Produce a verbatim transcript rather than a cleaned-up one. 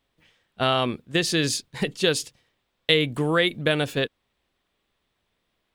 Um, this is just a great benefit